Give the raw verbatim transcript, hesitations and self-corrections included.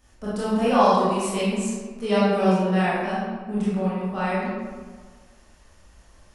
But don't they all do these things, the young girls of America? Winterbourne inquired.